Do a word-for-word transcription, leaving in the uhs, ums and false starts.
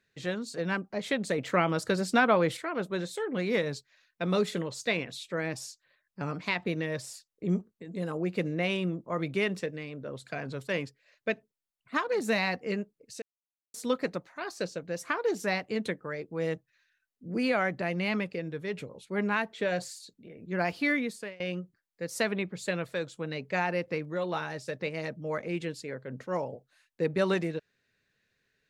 and I'm, I shouldn't say traumas because it's not always traumas, but it certainly is emotional stance, stress, um, happiness. You know, we can name or begin to name those kinds of things. But how does that, in, so let's look at the process of this. How does that integrate with, we are dynamic individuals. We're not just, you know, I hear you saying that seventy percent of folks, when they got it, they realized that they had more agency or control, the ability to